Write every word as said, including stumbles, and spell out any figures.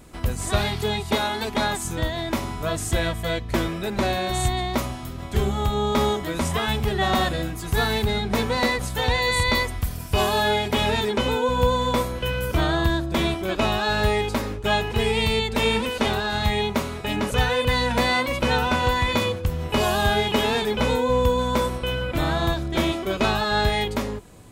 En zijt durch alle Gassen, was er verkünden lässt. Du bist eingeladen zu seinem Himmelsfest. Folge dem Ruf, mach dich bereit. Gott lädt dich ein in seine Herrlichkeit. Folge dem Ruf, mach dich bereit.